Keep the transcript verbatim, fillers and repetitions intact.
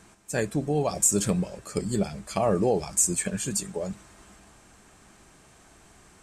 在杜波瓦茨城堡可一览卡尔洛瓦茨全市景观。